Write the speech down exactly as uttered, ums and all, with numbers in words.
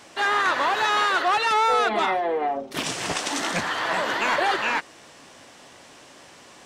Olha água, olha a água!